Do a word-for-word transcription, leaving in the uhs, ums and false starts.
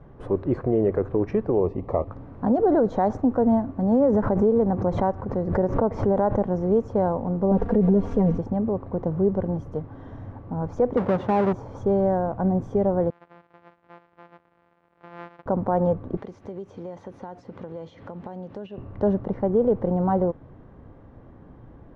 Вот их мнение как-то учитывалось и как? Они были участниками, они заходили на площадку, то есть городской акселератор развития, он был открыт для всех, здесь не было какой-то выборности. Все приглашались, все анонсировали. Компании и представители ассоциации управляющих компаний тоже, тоже приходили и принимали